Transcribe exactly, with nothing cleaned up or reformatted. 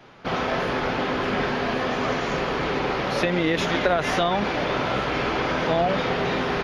Semi-eixo de tração com